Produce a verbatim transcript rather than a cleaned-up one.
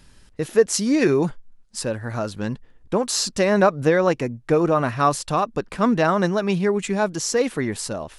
"If it's you," said her husband, "don't stand up there like a goat on a housetop, but come down and let me hear what you have to say for yourself."